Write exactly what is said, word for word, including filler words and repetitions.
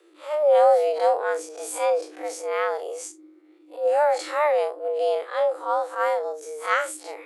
Heaven knows you don't want to descend to personalities, and your retirement would be an unqualifiable disaster.